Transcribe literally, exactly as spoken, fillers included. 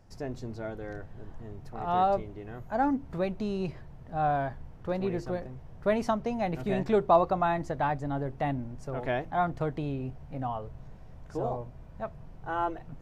extensions are there in, in twenty thirteen? Uh, do you know? Around twenty, uh, twenty, twenty to something. twenty something, and if okay. you include power commands, that adds another ten. So okay. around thirty in all. Cool. So, yep. Um,